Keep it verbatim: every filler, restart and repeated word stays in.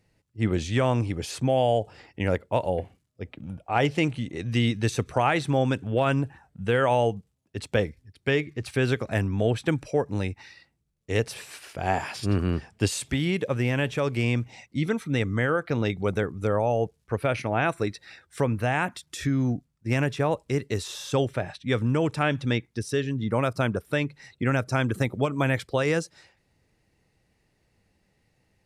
He was young. He was small. And you're like, uh-oh. Like, I think the the surprise moment, one, they're all, it's big. It's big, it's physical, and most importantly, it's fast. Mm-hmm. The speed of the N H L game, even from the American League, where they're, they're all professional athletes, from that to the N H L, it is so fast. You have no time to make decisions. You don't have time to think. You don't have time to think what my next play is.